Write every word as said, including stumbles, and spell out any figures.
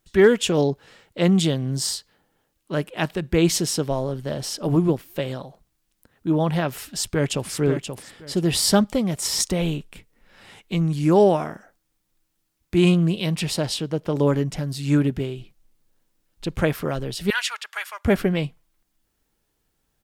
spiritual engines like at the basis of all of this, oh, we will fail. We won't have spiritual fruit. Spiritual, spiritual. So there's something at stake in your being the intercessor that the Lord intends you to be, to pray for others. If you're not sure what to pray for, pray for me.